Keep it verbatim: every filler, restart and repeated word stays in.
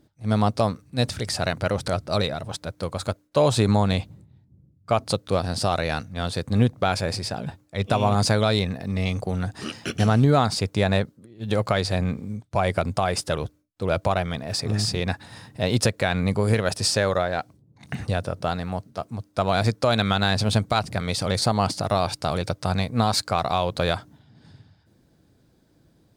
nimenomaan tuon Netflix-sarjan perusteella aliarvostettua, koska tosi moni katsottua sen sarjan, niin on se, että ne nyt pääsee sisälle. Eli mm. tavallaan se lajin niin kun, nämä nyanssit ja ne jokaisen paikan taistelut tulee paremmin esille mm. siinä. Ja itsekään niin kuin hirveästi seuraa, ja, ja tota, niin, mutta, mutta ja sitten toinen mä näin semmoisen pätkän, missä oli samasta raasta, oli tota, niin NASCAR-autoja.